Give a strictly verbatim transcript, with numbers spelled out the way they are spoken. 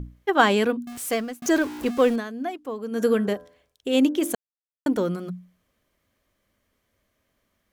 എൻ്റെ വയറും സെമസ്റ്ററും ഇപ്പോൾ നന്നായി പോകുന്നതുകൊണ്ട് എനിക്ക് സന്തോഷം തോന്നുന്നു.